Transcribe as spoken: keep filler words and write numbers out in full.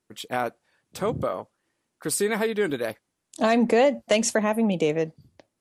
at Topo. Christina, how are you doing today? I'm good. Thanks for having me, David.